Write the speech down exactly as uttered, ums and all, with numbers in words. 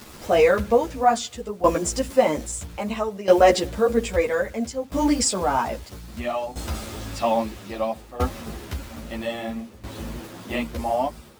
player both rushed to the woman's defense and held the alleged perpetrator until police arrived. Yelled, tell him to get off her, and then yanked him off.